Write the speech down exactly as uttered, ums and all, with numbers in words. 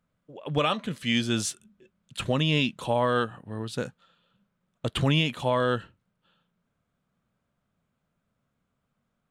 What I'm confused is twenty-eight car. Where was that? A twenty-eight car.